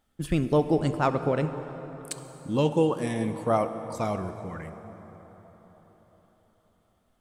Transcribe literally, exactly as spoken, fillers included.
Between local and cloud recording? Local and cloud, cloud recording.